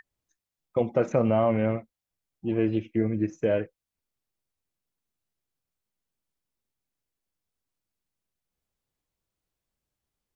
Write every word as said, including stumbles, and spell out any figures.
computacional mesmo, de vez de filme, de série.